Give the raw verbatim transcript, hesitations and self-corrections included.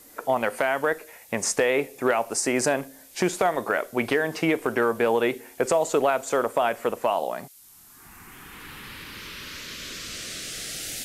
on their fabric and stay throughout the season, choose Thermagrip. We guarantee it for durability. It's also lab certified for the following.